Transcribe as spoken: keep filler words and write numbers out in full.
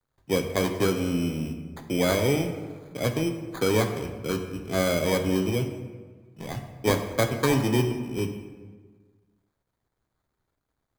what, twenty twelve, I think? So yeah, uh, eleven years ago. Yeah, yeah, that's crazy, dude.